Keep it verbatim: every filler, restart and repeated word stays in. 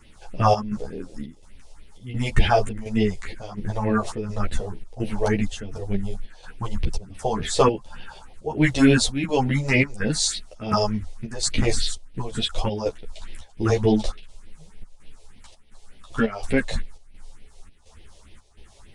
Um, you need to have them unique um, in order for them not to overwrite each other when you when you put them in the folder. So what we do is we will rename this. Um, in this case, we'll just call it labeled graphic.